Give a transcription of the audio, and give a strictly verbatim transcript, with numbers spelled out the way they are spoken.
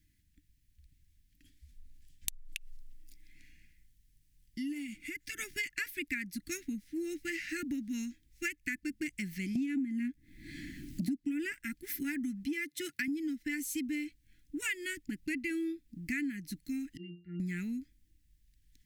Le ɣetoɖoƒe Afrika dukɔ ƒoƒuwo ƒe habɔbɔ ƒe takpekpe evelia me la, dukplɔla Akufo-Addo bia tso anyinɔƒea si be woana kpekpeɖeŋu Ghana dukɔ le nyawo.